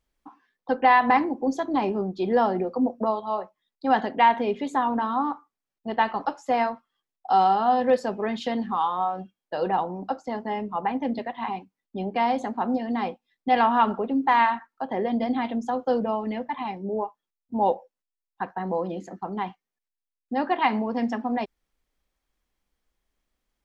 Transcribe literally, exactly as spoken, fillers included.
Thực ra bán một cuốn sách này Hường chỉ lời được có một đô thôi. Nhưng mà thực ra thì phía sau đó người ta còn upsell. Ở Research Operation họ tự động upsell thêm, họ bán thêm cho khách hàng những cái sản phẩm như thế này. Nên lỗ hổng của chúng ta có thể lên đến hai trăm sáu mươi tư đô nếu khách hàng mua một hoặc toàn bộ những sản phẩm này. Nếu khách hàng mua thêm sản phẩm này